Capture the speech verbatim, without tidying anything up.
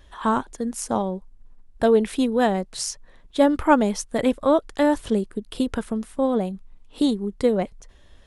heart and soul. Though in few words, Jem promised that if aught earthly could keep her from falling, he would do it.